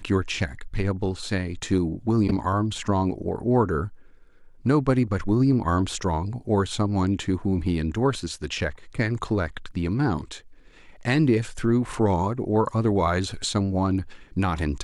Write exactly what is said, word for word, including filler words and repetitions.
your check payable, say, to William Armstrong or order, nobody but William Armstrong or someone to whom he endorses the check can collect the amount. And if through fraud or otherwise someone not entitled